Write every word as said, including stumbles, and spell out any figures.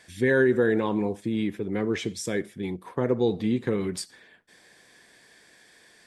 very, very nominal fee for the membership site for the incredible decodes.